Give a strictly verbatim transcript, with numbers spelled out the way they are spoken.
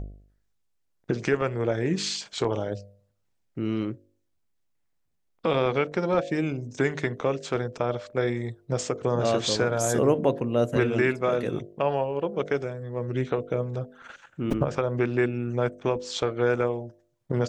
الجبن والعيش شغل عالي. امم. آه غير كده بقى في الدرينكينج كالتشر، انت عارف تلاقي ناس سكرانة ماشية اه في طبعا، الشارع بس عادي. اوروبا كلها تقريبا بالليل بتبقى بقى ال... كده. اه ما هو اوروبا كده يعني، وامريكا والكلام ده. امم. مثلا بالليل نايت كلابس شغالة، والناس